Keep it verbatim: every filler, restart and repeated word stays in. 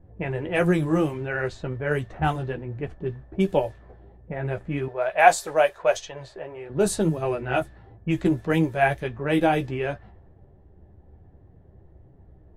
And in every room, there are some very talented and gifted people. And if you uh, ask the right questions and you listen well enough, you can bring back a great idea